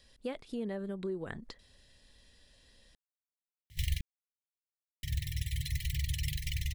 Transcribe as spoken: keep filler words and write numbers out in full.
Yet he inevitably went.